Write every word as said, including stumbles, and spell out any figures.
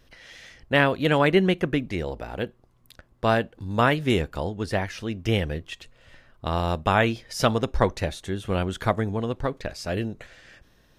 Now, you know, I didn't make a big deal about it, but my vehicle was actually damaged uh, by some of the protesters when I was covering one of the protests. I didn't,